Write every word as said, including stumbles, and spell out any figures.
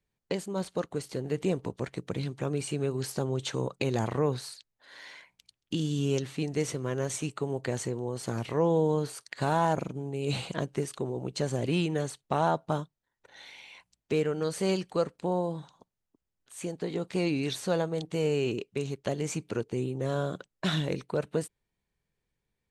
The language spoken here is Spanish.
Es más por cuestión de tiempo, porque por ejemplo a mí sí me gusta mucho el arroz y el fin de semana sí como que hacemos arroz, carne, antes como muchas harinas, papa, pero no sé, el cuerpo, siento yo que vivir solamente de vegetales y proteína, el cuerpo es